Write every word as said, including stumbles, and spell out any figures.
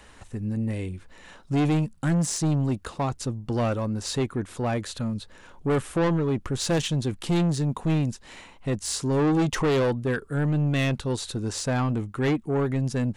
in the nave, leaving unseemly clots of blood on the sacred flagstones where formerly processions of kings and queens had slowly trailed their ermine mantles to the sound of great organs and